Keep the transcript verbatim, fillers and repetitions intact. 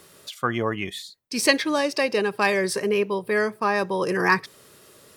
for your use. Decentralized identifiers enable verifiable interaction